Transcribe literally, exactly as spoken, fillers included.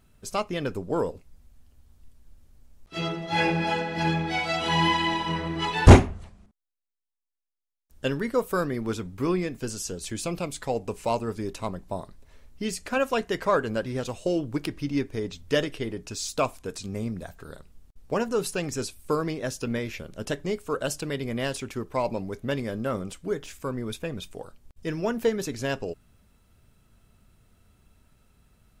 It's not the end of the world. Enrico Fermi was a brilliant physicist who's sometimes called the father of the atomic bomb. He's kind of like Descartes in that he has a whole Wikipedia page dedicated to stuff that's named after him. One of those things is Fermi estimation, a technique for estimating an answer to a problem with many unknowns, which Fermi was famous for. In one famous example,